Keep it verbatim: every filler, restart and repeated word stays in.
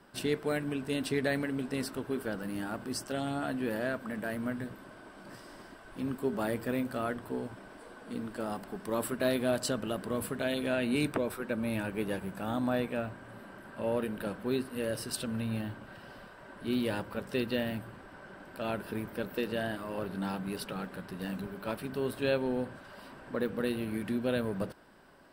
छः पॉइंट मिलते हैं, छः डायमंड मिलते हैं, इसका कोई फ़ायदा नहीं है। आप इस तरह जो है अपने डायमंड इनको बाय करें कार्ड को, इनका आपको प्रॉफिट आएगा, अच्छा भला प्रॉफिट आएगा। यही प्रॉफिट हमें आगे जाके काम आएगा और इनका कोई सिस्टम नहीं है। यही आप करते जाएं, कार्ड ख़रीद करते जाएं और जनाब ये स्टार्ट करते जाएं, क्योंकि काफ़ी दोस्त जो है वो बड़े बड़े जो यूट्यूबर हैं वो बता